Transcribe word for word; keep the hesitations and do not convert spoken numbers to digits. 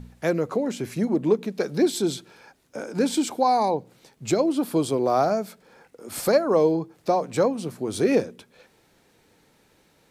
And of course, if you would look at that, this is, uh, this is while Joseph was alive, Pharaoh thought Joseph was it.